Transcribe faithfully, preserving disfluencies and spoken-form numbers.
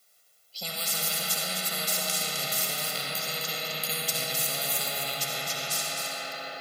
He was eventually prosecuted for and pleaded guilty to five felony charges.